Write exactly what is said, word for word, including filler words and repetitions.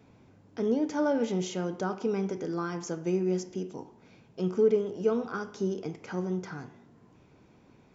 a new television show documented the lives of various people including Yong Ah Kee and Kelvin Tan